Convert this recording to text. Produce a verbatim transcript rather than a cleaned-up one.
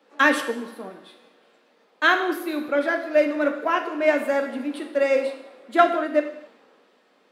as comissões. Anuncio o projeto de lei número quatrocentos e sessenta, de vinte e três, de autoria de